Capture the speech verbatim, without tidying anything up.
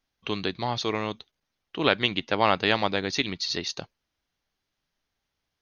tundeid maha surunud, tuleb mingite vanade jamadega silmitsi seista.